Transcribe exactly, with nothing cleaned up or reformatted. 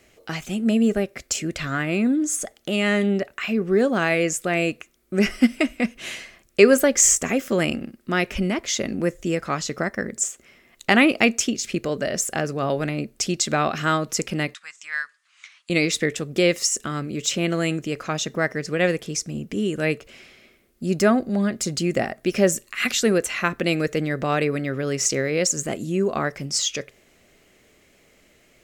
I think maybe like two times. And I realized like it was like stifling my connection with the Akashic Records. And I, I teach people this as well when I teach about how to connect with your, you know, your spiritual gifts, um, your channeling, the Akashic Records, whatever the case may be. Like, you don't want to do that, because actually what's happening within your body when you're really serious is that you are constricted.